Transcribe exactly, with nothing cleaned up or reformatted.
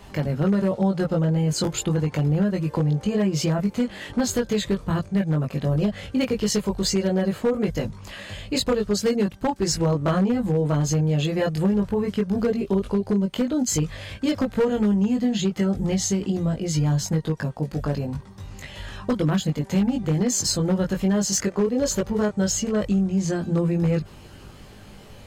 каде ВМРО Д П М Н соопштува дека нема да ги коментира изјавите на стратешкиот партнер на Македонија и дека ќе се фокусира на реформите. И според последниот попис во Албанија, во оваа земја живеат двојно повеќе бугари отколку македонци, иако порано ниеден жител не се има изјаснето како бугарин. Од домашните теми денес со новата финансиска година стапуваат на сила и низа нови мерки